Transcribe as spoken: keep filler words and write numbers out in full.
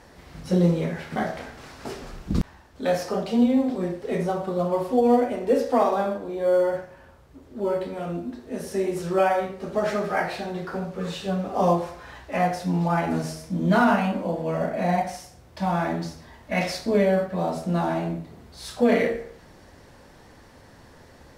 It's a linear factor. Let's continue with example number four. In this problem, we are working on, it says write the partial fraction decomposition of x minus nine over x times x squared plus nine squared.